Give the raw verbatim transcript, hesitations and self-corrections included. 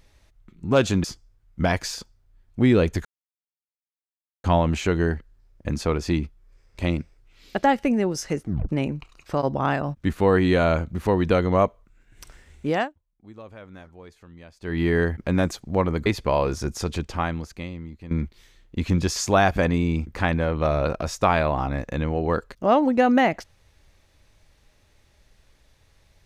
legend Max. We like to call him Sugar, and so does he, Kane. I think that was his name for a while. Before he, uh, before we dug him up. Yeah. We love having that voice from yesteryear, and that's one of the baseball is it's such a timeless game. You can, you can just slap any kind of uh, a style on it, and it will work. Well, we got Max.